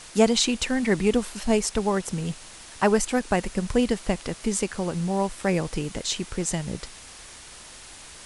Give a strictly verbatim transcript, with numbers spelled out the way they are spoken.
Yet as she turned her beautiful face towards me, I was struck by the complete effect of physical and moral frailty that she presented.